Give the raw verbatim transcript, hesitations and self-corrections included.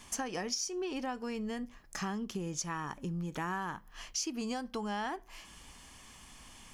서 열심히 일하고 있는 관계자입니다. 십이 년 동안